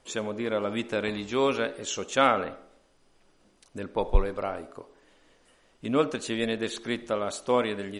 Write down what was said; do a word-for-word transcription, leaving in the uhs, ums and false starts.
possiamo dire, alla vita religiosa e sociale del popolo ebraico. Inoltre ci viene descritta la storia degli